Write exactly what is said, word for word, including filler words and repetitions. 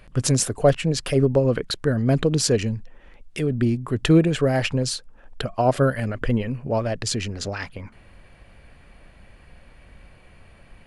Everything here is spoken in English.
But since the question is capable of experimental decision, it would be gratuitous rashness to offer an opinion while that decision is lacking.